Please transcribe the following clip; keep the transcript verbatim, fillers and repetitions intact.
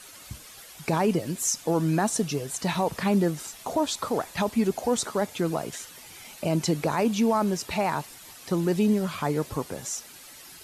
guidance or messages to help kind of course correct, help you to course correct your life and to guide you on this path to living your higher purpose.